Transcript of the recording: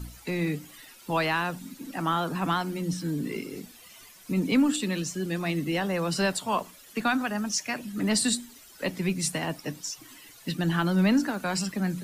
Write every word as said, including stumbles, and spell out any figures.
øh, hvor jeg er meget, har meget min, sådan, øh, min emotionelle side med mig ind i det, jeg laver. Så jeg tror, det går ind på, hvordan man skal. Men jeg synes, at det vigtigste er, at, at hvis man har noget med mennesker at gøre, så skal man